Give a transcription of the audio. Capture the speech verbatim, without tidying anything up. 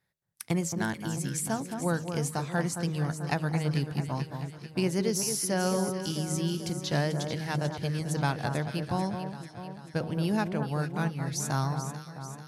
And it's not easy. Self-work is the hardest thing you are ever going to do, people, because it is so easy to judge and have opinions about other people. But when you have to work on yourself,